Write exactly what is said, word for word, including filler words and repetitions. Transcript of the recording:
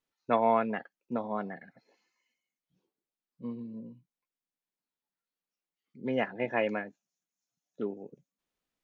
นอนน่ะ นอนน่ะ อืม ไม่อยากให้ใครมาอยู่